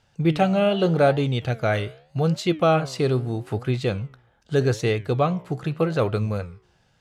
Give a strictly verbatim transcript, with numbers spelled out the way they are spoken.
बिथाङा लोंग्रा दैनि थाखाय मन्चिप्पा चेरुवु फुख्रिजों लोगोसे गोबां फुख्रिफोर जावदोंमोन।